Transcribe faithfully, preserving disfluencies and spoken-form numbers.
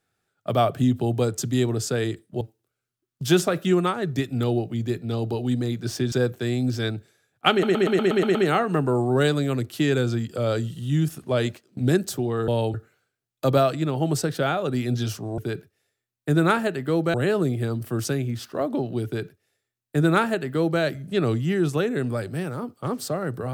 about people, but to be able to say, well, just like you and I didn't know what we didn't know, but we made decisions, said things. And I mean, I mean, I mean, I mean, I mean, I remember railing on a kid as a uh, youth like mentor about, you know, homosexuality and just with it. And then I had to go back railing him for saying he struggled with it. And then I had to go back, you know, years later and be like, man, I'm I'm sorry, bro.